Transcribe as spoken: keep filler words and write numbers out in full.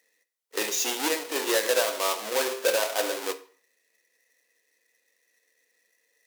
El siguiente diagrama muestra a las localidades